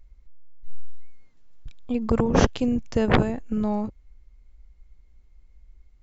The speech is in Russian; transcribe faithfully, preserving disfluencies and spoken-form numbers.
игрушкин тв но